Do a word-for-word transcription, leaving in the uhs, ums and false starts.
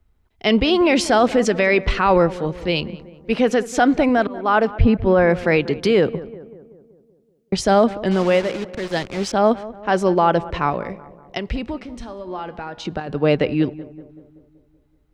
And being yourself is a very powerful thing, because it's something that a lot of people are afraid to do. Yourself and the way that you present yourself has a lot of power, and people can tell a lot about you by the way that you